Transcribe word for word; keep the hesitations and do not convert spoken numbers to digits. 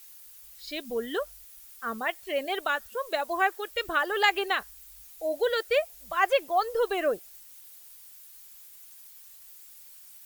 সে বলল, আমার ট্রেনের বাথরুম ব্যবহার করতে ভালো লাগে না, ওগুলোতে বাজে গন্ধ বেরোয়।